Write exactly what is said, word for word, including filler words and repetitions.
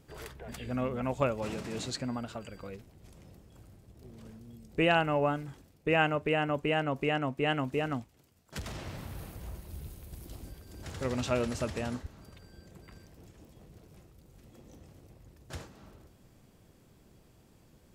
Que no, que no juego yo, tío. Eso es que no maneja el recoil. Piano, one. Piano, piano, piano, piano, piano, piano. Creo que no sabe dónde está el piano.